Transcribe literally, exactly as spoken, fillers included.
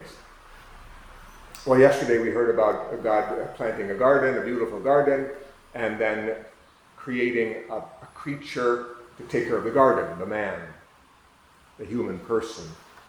Well, yesterday we heard about God planting a garden, a beautiful garden, and then creating a, a creature to take care of the garden, the man, the human person.